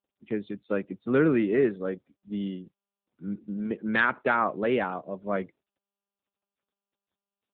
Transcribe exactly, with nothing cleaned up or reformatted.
because it's like, it's literally is like the m- mapped out layout of like